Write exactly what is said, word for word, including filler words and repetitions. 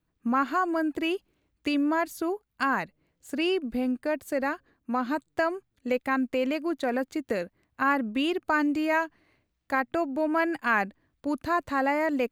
ᱢᱟᱦᱟᱢᱚᱱᱛᱨᱤ ᱛᱤᱢᱢᱟᱨᱚᱥᱩ ᱟᱨ ᱥᱨᱤ ᱵᱷᱮᱝᱠᱴᱮᱥᱣᱚᱨᱟ ᱢᱟᱦᱟᱛᱛᱚᱢ ᱞᱮᱠᱟᱱ ᱛᱮᱞᱮᱜᱩ ᱪᱚᱞᱚᱛᱪᱤᱛᱟᱹᱨ ᱟᱨ ᱵᱤᱨ ᱯᱟᱱᱰᱤᱭᱟ ᱠᱟᱴᱴᱟᱵᱳᱢᱢᱚᱱ ᱟᱨ ᱯᱩᱵᱷᱟ ᱛᱷᱟᱞᱟᱭᱟᱨ